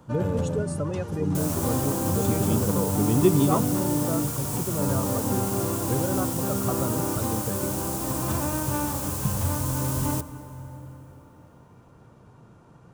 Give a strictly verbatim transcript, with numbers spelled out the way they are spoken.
నిర్దిష్ట సమయ ఫ్రేమ్లు మరియు ఖచ్చితమైన మరియు వివరణాత్మక ఖాతాను అందించండి.